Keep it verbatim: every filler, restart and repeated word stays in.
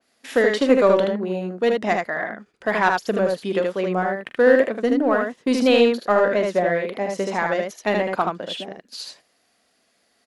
refer to the golden-winged woodpecker, perhaps the most beautifully marked bird of the North, whose names are as varied as his habits and accomplishments.